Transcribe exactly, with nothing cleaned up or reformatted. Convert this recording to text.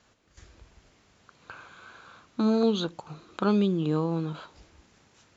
музыку про миньонов